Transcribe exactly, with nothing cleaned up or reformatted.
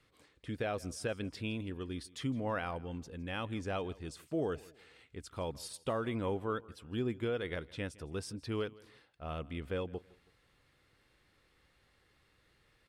two thousand seventeen, he released two more albums, and now he's out with his fourth. It's called Starting Over. It's really good. I got a chance to listen to it. Uh, it'll be available